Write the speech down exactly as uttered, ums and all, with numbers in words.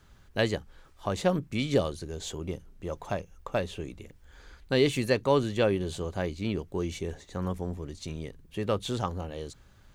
来讲，好像比较这个熟练，比较快快速一点。那也许在高职教育的时候，他已经有过一些相当丰富的经验，所以到职场上来，